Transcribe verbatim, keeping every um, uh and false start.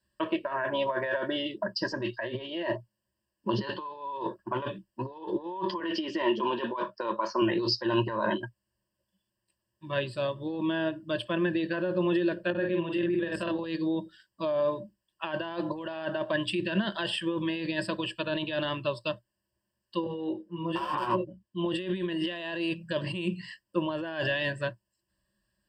की कहानी वगैरह भी अच्छे से दिखाई गई है। मुझे तो मतलब वो वो थोड़ी चीज़ें हैं जो मुझे बहुत पसंद आई उस फ़िल्म के बारे में। भाई साहब वो मैं बचपन में देखा था तो मुझे लगता था कि मुझे भी वैसा वो एक वो अ, आधा घोड़ा आधा पंछी था ना, अश्वमेघ ऐसा कुछ, पता नहीं क्या नाम था उसका। तो मुझे हाँ, मुझे भी मिल जाए यार एक कभी तो मज़ा आ जाए ऐसा।